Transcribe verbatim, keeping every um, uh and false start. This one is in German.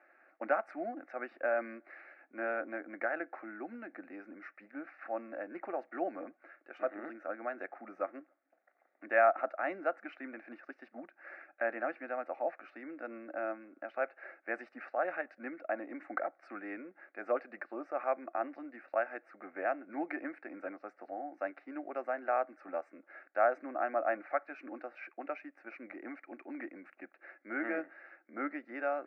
Und dazu, jetzt habe ich ähm, eine, eine, eine geile Kolumne gelesen im Spiegel von äh, Nikolaus Blome. Der schreibt mhm. übrigens allgemein sehr coole Sachen. Der hat einen Satz geschrieben, den finde ich richtig gut. Äh, den habe ich mir damals auch aufgeschrieben, denn ähm, er schreibt, wer sich die Freiheit nimmt, eine Impfung abzulehnen, der sollte die Größe haben, anderen die Freiheit zu gewähren, nur Geimpfte in sein Restaurant, sein Kino oder seinen Laden zu lassen. Da es nun einmal einen faktischen Unterschied zwischen geimpft und ungeimpft gibt, möge, mhm. möge jeder